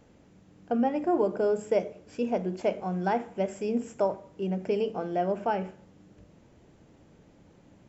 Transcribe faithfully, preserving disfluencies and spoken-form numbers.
a medical worker said she had to check on live vaccines stored in a clinic on level five